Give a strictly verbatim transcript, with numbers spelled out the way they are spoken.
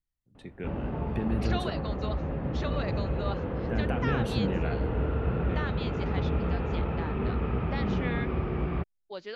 这个边边收尾工作，收尾工作，就是大面积，大面积还是比较简单的。但是我觉得